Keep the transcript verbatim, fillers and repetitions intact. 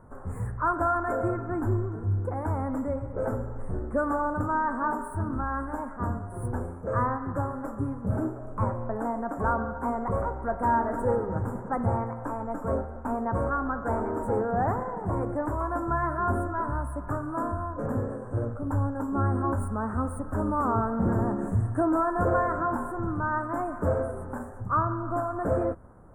I'm gonna give you candy. Come on to my house, my house. I'm gonna give you apple and a plum and an apricot too, banana and a grape and a pomegranate too. Hey, come on to my house, my house, come on. Come on to my house, my house, come on. Come on to my house, my house. I'm gonna give